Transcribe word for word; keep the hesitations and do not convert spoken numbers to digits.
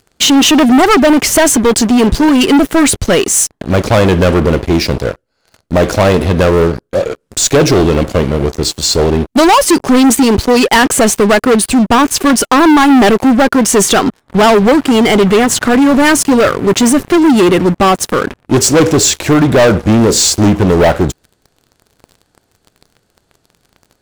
should have never been accessible to the employee in the first place. My client had never been a patient there. My client had never uh, scheduled an appointment with this facility. The lawsuit claims the employee accessed the records through Botsford's online medical record system while working at Advanced Cardiovascular, which is affiliated with Botsford. It's like the security guard being asleep in the records.